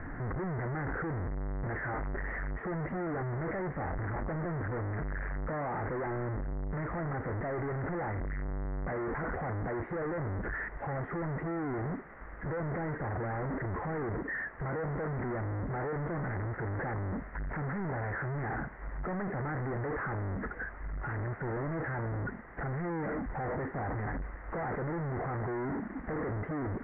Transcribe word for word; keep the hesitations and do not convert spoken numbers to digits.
หุ้นกันมากขึ้นนะครับช่วงที่ยังไม่ใกล้สอบนะครับต้นต้นทุนก็อาจจะยังไม่ค่อยมาสนใจเรียนเท่าไหร่ไปพักผ่อนไปเที่ยวเล่นพอช่วงที่เริ่มใกล้สอบแล้วถึงค่อยมาเริ่มต้นเรียนมาเริ่มต้นอ่านหนังสือกันทำให้หลายครั้งเนี่ยก็ไม่สามารถเรียนได้ทันอ่านหนังสือไม่ทันทำให้พอไปสอบเนี่ยก็อาจจะไม่มีความรู้ได้เต็มที่